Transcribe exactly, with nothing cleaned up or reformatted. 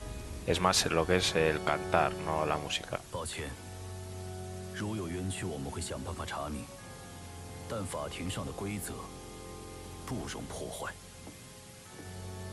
Es más lo que es el cantar, no la música.